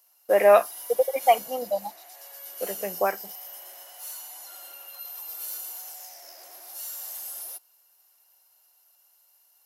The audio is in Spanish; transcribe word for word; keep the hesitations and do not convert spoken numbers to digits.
Pero yo creo que está en quinto, ¿no? Pero está en cuarto.